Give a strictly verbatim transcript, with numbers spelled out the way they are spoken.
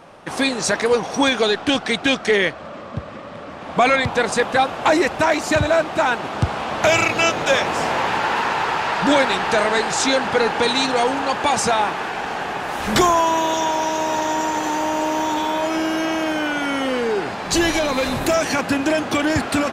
Defensa, qué buen juego de Tuque y Tuque. Balón interceptado. Ahí está y se adelantan. Hernández. Buena intervención, pero el peligro aún no pasa. ¡Gol! Llega la ventaja, tendrán con esto.